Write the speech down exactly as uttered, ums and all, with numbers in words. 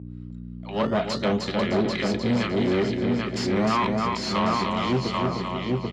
What that's going to do is it's going to